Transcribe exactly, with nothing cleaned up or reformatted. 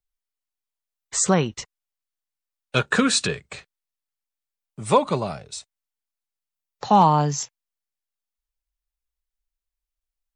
Slate. Acoustic. Vocalize. Pause.